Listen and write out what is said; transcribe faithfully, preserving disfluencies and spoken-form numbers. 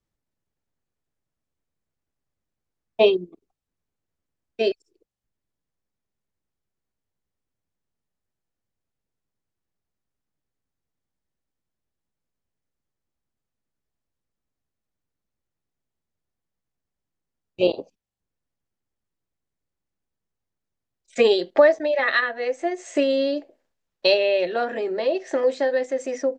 Sí, sí, sí. Sí, pues mira, a veces sí, eh, los remakes muchas veces sí